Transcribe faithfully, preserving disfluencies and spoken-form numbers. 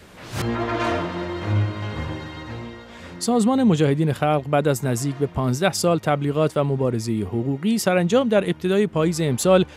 سازمان مجاهدین خلق بعد از نزدیک به پانزده سال تبلیغات و مبارزه حقوقی سرانجام در ابتدای پاییز امسال